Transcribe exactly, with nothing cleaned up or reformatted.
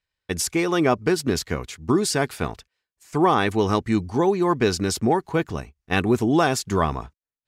At Scaling Up Business Coach Bruce Eckfeldt, Thrive will help you grow your business more quickly and with less drama.